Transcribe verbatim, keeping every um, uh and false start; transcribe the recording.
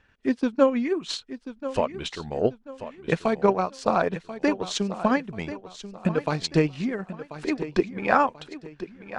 It's of no use, it's of no thought use, Mister Mole. Thought if I go outside, if I they will soon find me, and if I stay here, they will dig me out.